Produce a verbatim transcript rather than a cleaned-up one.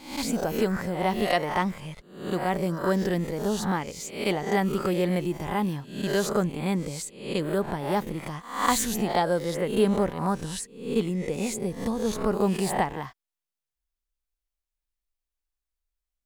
Situación geográfica de Tánger, lugar de encuentro entre dos mares, el Atlántico y el Mediterráneo, y dos continentes, Europa y África, ha suscitado desde tiempos remotos el interés de todos por conquistarla.